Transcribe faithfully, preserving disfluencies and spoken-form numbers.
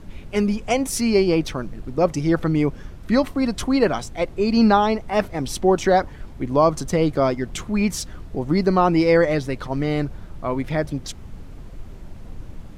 in the N C double A tournament. We'd love to hear from you. Feel free to tweet at us at eighty-nine F M Sports Wrap. We'd love to take uh, your tweets. We'll read them on the air as they come in. Uh, we've had some t-